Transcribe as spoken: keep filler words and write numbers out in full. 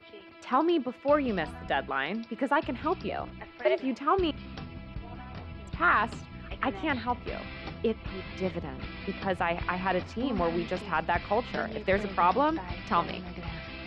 Tell me before you miss the deadline, because I can help you. But if you tell me it's passed, I can't help you. It paid dividends because I, I had a team where we just had that culture. If there's a problem, tell me.